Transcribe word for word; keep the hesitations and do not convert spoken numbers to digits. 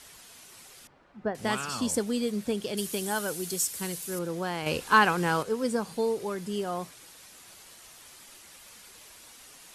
But that's, wow. She said, we didn't think anything of it. We just kind of threw it away. I don't know. It was a whole ordeal.